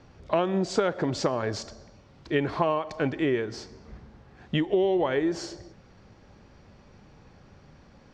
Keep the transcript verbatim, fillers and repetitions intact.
uncircumcised in heart and ears. You always